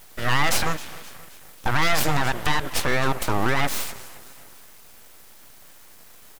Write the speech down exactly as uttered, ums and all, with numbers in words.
Rising, the rising of a dead tree to rest.